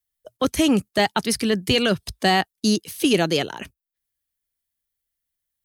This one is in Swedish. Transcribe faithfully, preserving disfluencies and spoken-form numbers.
och tänkte att vi skulle dela upp det i fyra delar.